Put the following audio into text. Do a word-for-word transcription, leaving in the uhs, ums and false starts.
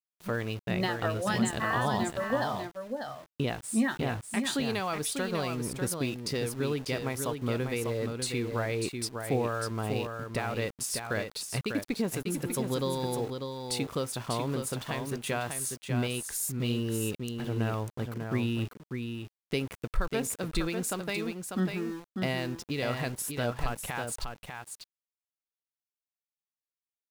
for anything never in this one at all. Never will. Never will. Yes. Yeah. Yes. Actually, yeah. you know, I was Actually, struggling, you know, I was struggling this week to this really week get to myself really motivated, motivated to write, to write for my for Doubt It script. script. I think it's because it's, it's, it's a little, a little too close to home, and sometimes home, it just sometimes makes me, me, I don't know, like don't know, re like re. think the purpose think of the doing purpose something, of doing something, mm-hmm. and you know, and, hence, you know, the hence podcast. the podcast.